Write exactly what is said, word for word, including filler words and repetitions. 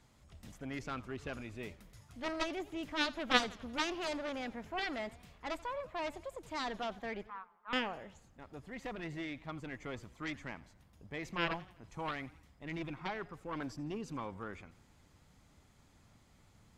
It's the Nissan three seventy Z. The latest Z-Car provides great handling and performance at a starting price of just a tad above thirty thousand dollars. Now, the three seventy Z comes in a choice of three trims: the base model, the Touring, and an even higher performance Nismo version.